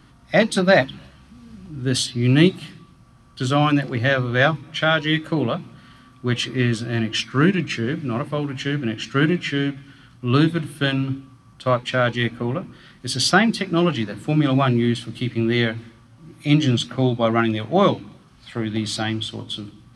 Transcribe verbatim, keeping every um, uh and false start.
Add to that this unique design that we have of our Charge Air cooler, which is an extruded tube, not a folded tube, an extruded tube, louvered fin type Charge Air cooler. It's the same technology that Formula One used for keeping their engines cool by running their oil through these same sorts of